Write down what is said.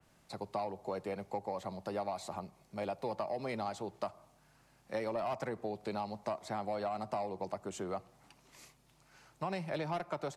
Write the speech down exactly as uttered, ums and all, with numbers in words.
kun taulukko ei tiennyt kokoonsa, mutta Javassahan meillä tuota ominaisuutta ei ole attribuuttina, mutta sehän voi aina taulukolta kysyä. No niin, eli harkkatyössä